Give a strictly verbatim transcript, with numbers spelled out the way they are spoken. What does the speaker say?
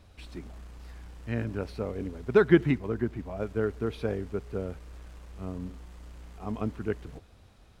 Interesting. And uh, so anyway, but they're good people. They're good people. I, they're they're saved, but uh, um, I'm unpredictable.